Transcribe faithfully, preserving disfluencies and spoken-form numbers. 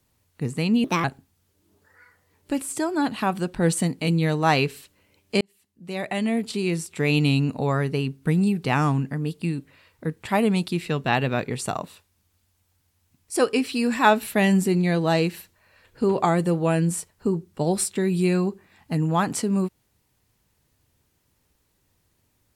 because they need that, but still not have the person in your life if their energy is draining or they bring you down or make you or try to make you feel bad about yourself. So if you have friends in your life who are the ones who bolster you and want to move,